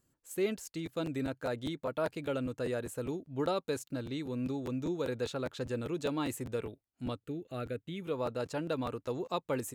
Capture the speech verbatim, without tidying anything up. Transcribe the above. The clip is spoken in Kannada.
ಸೇಂಟ್ ಸ್ಟೀಫನ್ ದಿನಕ್ಕಾಗಿ ಪಟಾಕಿಗಳನ್ನು ತಯಾರಿಸಲು ಬುಡಾಪೆಸ್ಟ್ನಲ್ಲಿ ಒಂದು ಒಂದೂವರೆ ದಶಲಕ್ಷ ಜನರು ಜಮಾಯಿಸಿದ್ದರು ಮತ್ತು ಆಗ ತೀವ್ರವಾದ ಚಂಡಮಾರುತವು ಅಪ್ಪಳಿಸಿತು.